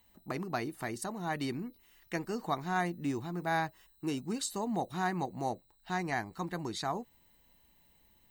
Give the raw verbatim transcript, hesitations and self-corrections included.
bảy mươi bảy phẩy sáu mươi hai điểm, căn cứ khoản hai điều hai mươi ba Nghị quyết số một nghìn hai trăm mười một trên hai nghìn không trăm mười sáu.